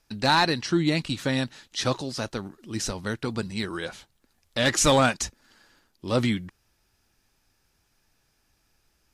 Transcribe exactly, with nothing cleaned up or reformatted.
Dyed and true Yankee fan chuckles at the Luis Alberto Bonilla riff. Excellent. Love you.